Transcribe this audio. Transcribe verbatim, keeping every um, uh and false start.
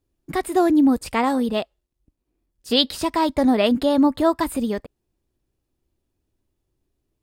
活動にも力を入れ、地域社会との連携も強化する予定。